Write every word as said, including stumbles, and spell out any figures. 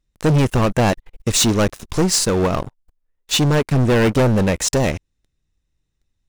Then he thought that, if she liked the place so well, she might come there again the next day.